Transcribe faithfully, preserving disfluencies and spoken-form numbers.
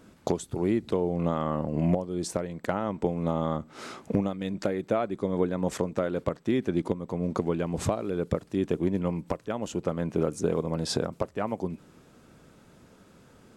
costruito una, un modo di stare in campo, una, una mentalità di come vogliamo affrontare le partite, di come comunque vogliamo farle le partite, quindi non partiamo assolutamente da zero domani sera, partiamo con